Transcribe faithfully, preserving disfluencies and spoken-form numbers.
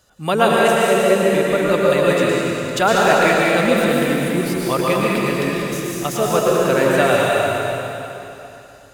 मला पेपर कपऐवजी चार packet tummy friendly foods organic health असा बदल करायचा आहे.